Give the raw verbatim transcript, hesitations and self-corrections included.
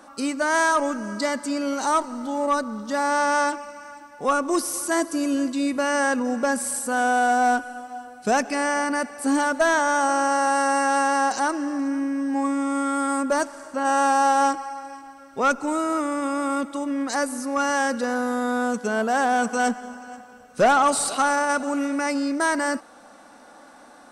إذا رجت الأرض رجا وبست الجبال بسا فكانت هباء منبثا وكنتم أزواجا ثلاثة فأصحاب الميمنة